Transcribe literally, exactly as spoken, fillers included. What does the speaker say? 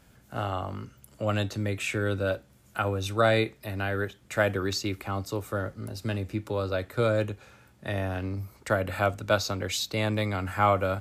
Um, wanted to make sure that I was right, and I re- tried to receive counsel from as many people as I could, and tried to have the best understanding on how to